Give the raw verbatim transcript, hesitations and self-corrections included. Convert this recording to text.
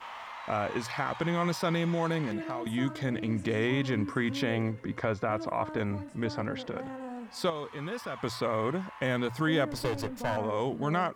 uh, is happening on a Sunday morning and how you can engage in preaching, because that's often misunderstood. So in this episode and the three episodes that follow, we're not